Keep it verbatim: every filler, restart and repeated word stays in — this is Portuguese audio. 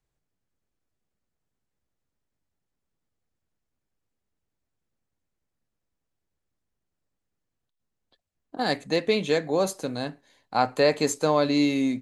Ah, é que depende, é gosto, né? Até a questão ali.